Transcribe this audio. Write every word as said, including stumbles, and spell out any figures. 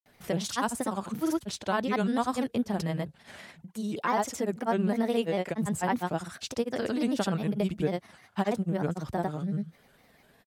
der Straße auch im Fußballstadion noch im Internet. Die alte goldene Regel, ganz einfach, steht irgendwie schon in der Bibel. Halten wir uns auch daran.